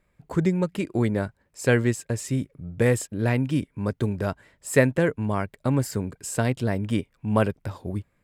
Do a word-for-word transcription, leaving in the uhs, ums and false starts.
ꯈꯨꯗꯤꯡꯃꯛꯀꯤ ꯑꯣꯏꯅ, ꯁꯔꯚꯤꯁ ꯑꯁꯤ ꯕꯦꯖꯂꯥꯏꯟꯒꯤ ꯃꯇꯨꯡꯗ ꯁꯦꯟꯇꯔ ꯃꯥꯔꯛ ꯑꯃꯁꯨꯡ ꯁꯥꯏꯗꯂꯥꯏꯟꯒꯤ ꯃꯔꯛꯇ ꯍꯧꯋꯤ꯫